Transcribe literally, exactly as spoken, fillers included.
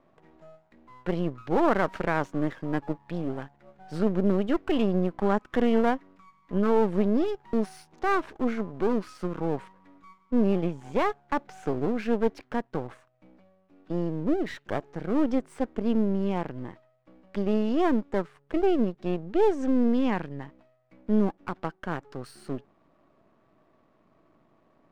Приборов разных накупила, зубную клинику открыла, но в ней устав уж был суров. Нельзя обслуживать котов. И мышка трудится примерно, клиентов в клинике безмерно. Ну а пока то суть